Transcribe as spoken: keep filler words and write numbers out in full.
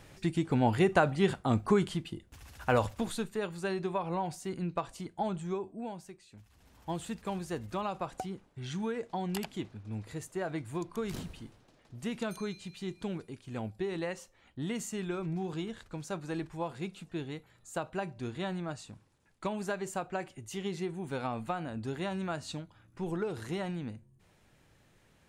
expliquer comment rétablir un coéquipier. Alors pour ce faire, vous allez devoir lancer une partie en duo ou en section. Ensuite, quand vous êtes dans la partie, jouez en équipe, donc restez avec vos coéquipiers. Dès qu'un coéquipier tombe et qu'il est en P L S, laissez-le mourir, comme ça vous allez pouvoir récupérer sa plaque de réanimation. Quand vous avez sa plaque, dirigez-vous vers un van de réanimation pour le réanimer.